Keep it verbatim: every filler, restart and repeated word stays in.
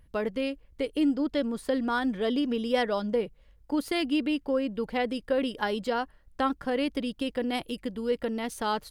पढ़दे ते हिंदु ते मुसलमान रली मिलियै रौंह्दे कुसै गी बी कोई दुखै दी घड़ी आई जा तां खरे तरीके कन्नै इक दुए कन्नै साथ